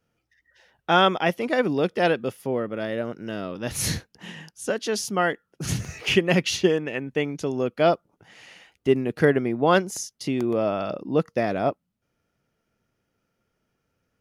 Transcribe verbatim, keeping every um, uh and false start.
Um, I think I've looked at it before, but I don't know. That's such a smart connection and thing to look up. Didn't occur to me once to uh, look that up.